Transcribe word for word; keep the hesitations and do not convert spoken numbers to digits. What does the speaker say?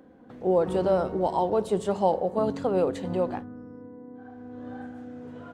我觉得我熬过去之后，我会特别有成就感。